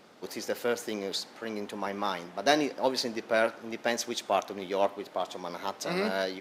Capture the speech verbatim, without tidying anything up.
What is the first thing that springs into my mind? But then it obviously dep depends which part of New York, which part of Manhattan. Mm-hmm. uh, you